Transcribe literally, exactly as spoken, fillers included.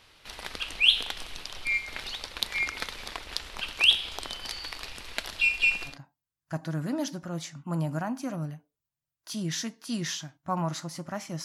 Который вы, между прочим, мне гарантировали. «Тише, тише», — поморщился профессор.